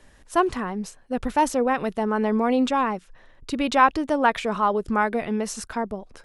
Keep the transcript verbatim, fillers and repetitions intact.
Sometimes, the professor went with them on their morning drive, to be dropped at the lecture hall with Margaret and Missus Carbolt.